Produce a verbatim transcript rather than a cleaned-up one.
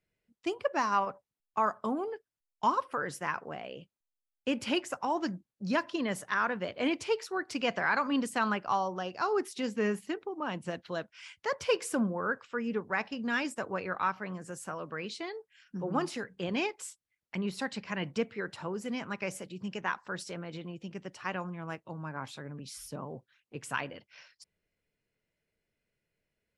think about our own offers that way. It takes all the yuckiness out of it. And it takes work to get there. I don't mean to sound like all like, oh, it's just a simple mindset flip. That takes some work for you to recognize that what you're offering is a celebration. Mm-hmm. But once you're in it and you start to kind of dip your toes in it, and like I said, you think of that first image and you think of the title and you're like, oh my gosh, they're going to be so excited.